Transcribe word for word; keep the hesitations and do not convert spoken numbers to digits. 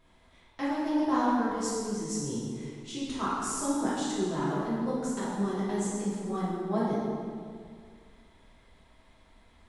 Everything about her displeases me. She talks so much too loud and looks at one as if one wouldn't.